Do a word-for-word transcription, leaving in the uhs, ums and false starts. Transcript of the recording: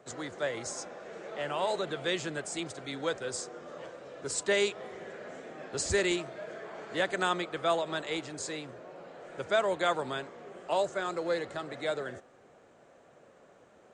we face and all the division that seems to be with us, the state, the city, the Economic Development Agency, the federal government all found a way to come together and